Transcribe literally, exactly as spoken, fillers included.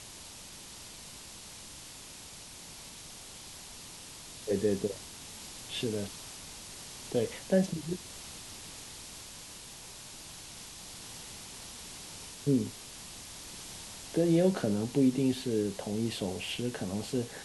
对对对，是的，对，但是嗯。这也有可能不一定是同一首诗，可能是